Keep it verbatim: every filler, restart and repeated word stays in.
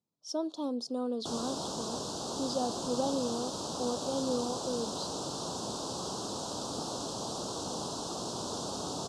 sometimes known as monstera. These are perennial or annual herbs.